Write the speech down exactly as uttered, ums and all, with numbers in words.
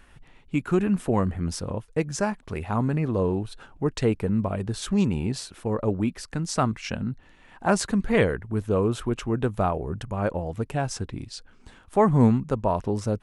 He could inform himself exactly how many loaves were taken by the Sweeneys for a week's consumption, as compared with those which were devoured by all the Cassidys, for whom the bottles at